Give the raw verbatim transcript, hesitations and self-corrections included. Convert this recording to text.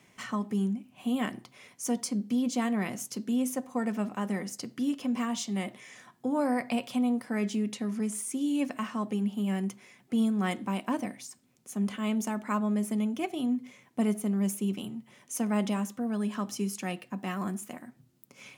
helping hand. So to be generous, to be supportive of others, to be compassionate, or it can encourage you to receive a helping hand being lent by others. Sometimes our problem isn't in giving, but it's in receiving. So red jasper really helps you strike a balance there.